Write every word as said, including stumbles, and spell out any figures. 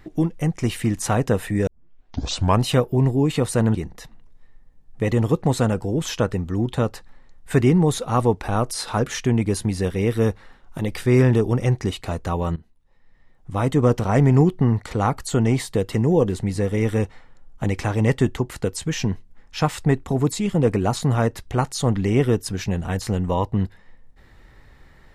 unendlich viel Zeit dafür, dass mancher unruhig auf seinem Kind. Wer den Rhythmus einer Großstadt im Blut hat, für den muss Arvo Pärts halbstündiges Miserere eine quälende Unendlichkeit dauern. Weit über drei Minuten klagt zunächst der Tenor des Miserere, eine Klarinette tupft dazwischen, schafft mit provozierender Gelassenheit Platz und Leere zwischen den einzelnen Worten.